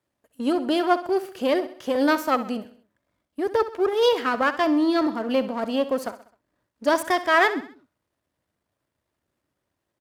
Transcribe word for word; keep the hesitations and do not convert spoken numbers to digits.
यो बेवकुफ खेल खेल्न सक्दिनँ। यो त पुरै हावाका नियमहरूले भरिएको छ जसका कारण